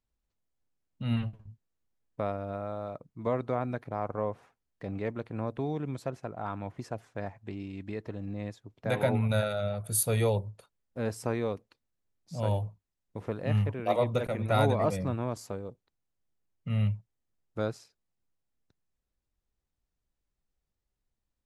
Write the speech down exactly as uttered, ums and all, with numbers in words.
امم. فبرضو عندك العراف، كان جايب لك ان هو طول المسلسل اعمى، وفي سفاح بي... بيقتل الناس وبتاع، ده وهو كان آه، في الصياد. آه، الصياد. الصياد. اه. وفي امم الاخر العراف يجيب ده لك كان ان بتاع هو عادل اصلا امام. هو الصياد. امم. بس.